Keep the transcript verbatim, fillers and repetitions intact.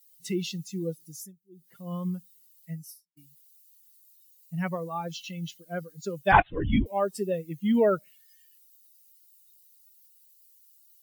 invitation to us to simply come and see and have our lives changed forever. And so if that's where you are today, if you are